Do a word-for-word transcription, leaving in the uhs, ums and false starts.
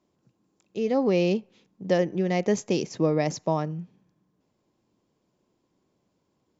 either way the United States will respond